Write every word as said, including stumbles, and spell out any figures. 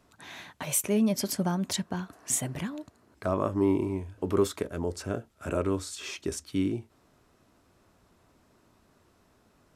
A jestli je něco, co vám třeba sebral? Dává mi obrovské emoce, radost, štěstí.